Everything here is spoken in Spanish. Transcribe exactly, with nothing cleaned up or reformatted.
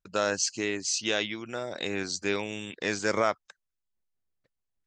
La verdad es que si hay una, es de un, es de rap.